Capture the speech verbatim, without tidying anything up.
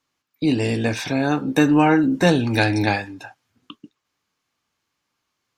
Il est le frère d'Edward Delangan.